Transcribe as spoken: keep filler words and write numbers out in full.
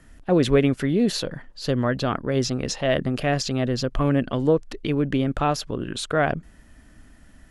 "I was waiting for you, sir," said Mordaunt, raising his head and casting at his opponent a look it would be impossible to describe.